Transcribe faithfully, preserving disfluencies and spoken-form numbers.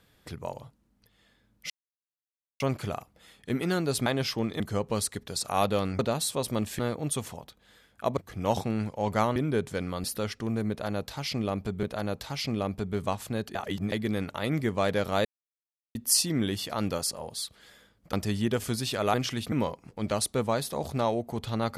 Mittelbauer. Schon klar. Im Innern des meines schon im Körpers gibt es Adern, das, was man findet und so fort. Aber Knochen, Organ findet, wenn man der Stunde mit einer Taschenlampe mit einer Taschenlampe bewaffnet in eigenen Eingeweide reißt, sieht ziemlich anders aus. Dante jeder für sich allein schlicht immer, und das beweist auch Naoko Tanaka